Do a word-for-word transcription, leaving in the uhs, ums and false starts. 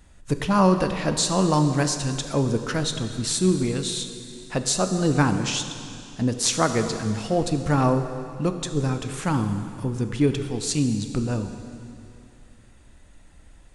The cloud that had so long rested over the crest of Vesuvius had suddenly vanished, and its rugged and haughty brow looked without a frown over the beautiful scenes below.